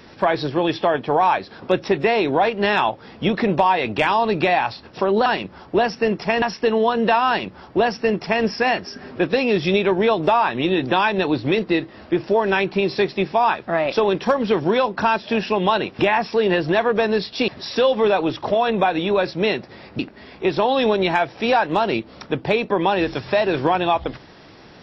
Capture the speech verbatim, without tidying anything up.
Prices really started to rise. But today, right now, you can buy a gallon of gas for less, less than ten, less than one dime, less than ten cents. The thing is, you need a real dime. You need a dime that was minted before nineteen sixty-five. Right. So in terms of real constitutional money, gasoline has never been this cheap. Silver that was coined by the U S Mint is only when you have fiat money, the paper money that the Fed is running off the